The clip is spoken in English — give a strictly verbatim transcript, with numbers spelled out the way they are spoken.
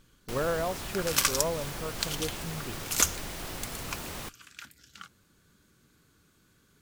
Where else should a girl in her condition be?